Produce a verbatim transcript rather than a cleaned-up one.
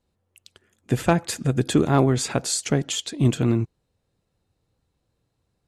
The fact that the two hours had stretched into an